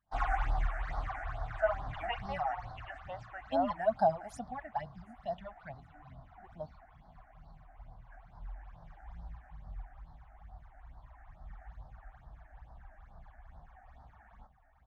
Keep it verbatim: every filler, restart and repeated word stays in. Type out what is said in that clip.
InTheNoCo is supported by Blue Federal Credit Union with local